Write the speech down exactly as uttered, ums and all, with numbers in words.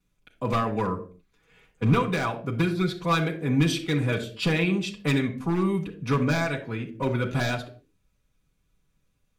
of our work. And no doubt the business climate in Michigan has changed and improved dramatically over the past